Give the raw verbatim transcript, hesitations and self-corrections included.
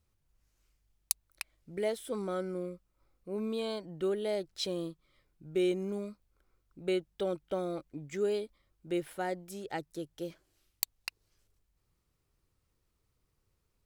blessumanu, umie, dolo, tien, benu, betonton, djoe, befadi, akeke.